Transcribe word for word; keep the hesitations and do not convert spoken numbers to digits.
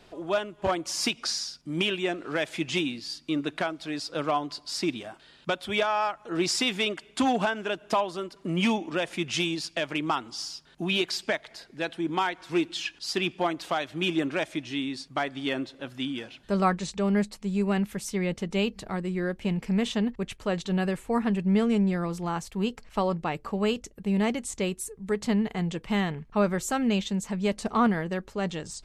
one point six million refugees in the countries around Syria. But we are receiving two hundred thousand new refugees every month. We expect that we might reach three point five million refugees by the end of the year. The largest donors to the U N for Syria to date are the European Commission, which pledged another four hundred million euros last week, followed by Kuwait, the United States, Britain, and Japan. However, some nations have yet to honor their pledges.